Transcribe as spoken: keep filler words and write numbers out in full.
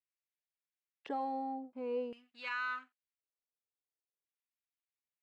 周黑鸭。